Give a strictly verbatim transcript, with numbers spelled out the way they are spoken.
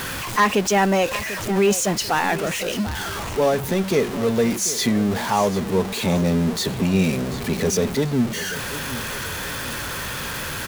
academic, recent biography? Well, I think it relates to how the book came into being, because I didn't